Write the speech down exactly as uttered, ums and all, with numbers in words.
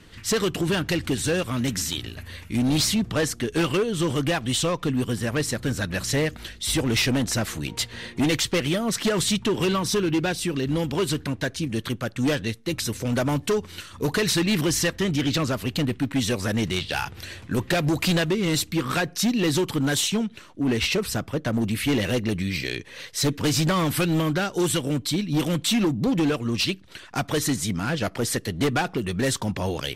s'est retrouvé en quelques heures en exil. Une issue presque heureuse au regard du sort que lui réservaient certains adversaires sur le chemin de sa fuite. Une expérience qui a aussitôt relancé le débat sur les nombreuses tentatives de tripatouillage des textes fondamentaux auxquels se livrent certains dirigeants africains depuis plusieurs années déjà. Le cas burkinabé inspirera-t-il les autres nations où les chefs s'apprêtent à modifier les règles du jeu? Ces présidents en fin de mandat oseront-ils, iront-ils au bout de leur logique après ces images, après cette débâcle de Blaise Compaoré?